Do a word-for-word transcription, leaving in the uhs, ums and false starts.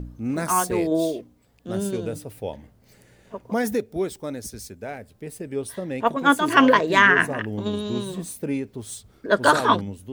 na ah, sede. Do... Nasceu hum. dessa forma. Mas depois, com a necessidade, percebeu-se também que precisava dos alunos dos distritos, os alunos do